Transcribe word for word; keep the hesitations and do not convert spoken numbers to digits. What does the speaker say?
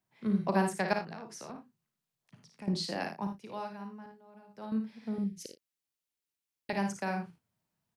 Mm. Och ganska gamla också. Kanske åttio år gammal, några av dem. Mm. Så det är ganska